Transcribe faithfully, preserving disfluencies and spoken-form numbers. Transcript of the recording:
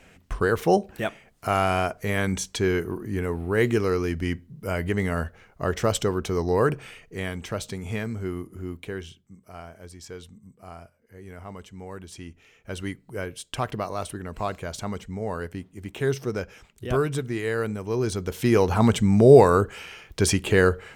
prayerful. Yep. Uh, and to, you know, regularly be uh, giving our, our trust over to the Lord and trusting Him who who cares, uh, as He says, uh, you know, how much more does He, as we uh, talked about last week in our podcast, how much more, if He if He cares for the yep. birds of the air and the lilies of the field, how much more does He care